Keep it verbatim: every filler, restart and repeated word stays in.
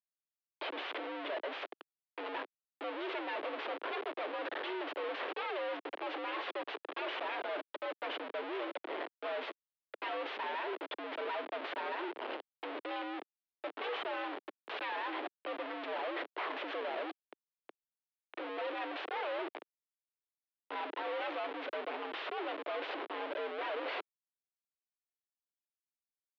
to strangers. The reason that it's so critical that most kindness is failure is because Master's Parsha, or twelve portions of the week, was El Sarah, which means the life of Sarah. And then the Parsha, Sarah, Abraham's wife, passes away. And later on the story, uh, Eliezer, who's Abraham's servant, goes to have a wife.